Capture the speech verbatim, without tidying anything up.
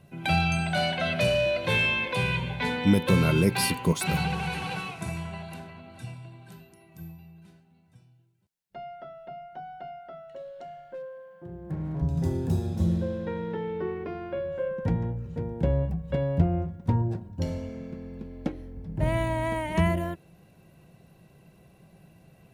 Με τον Αλέξη Κώστα.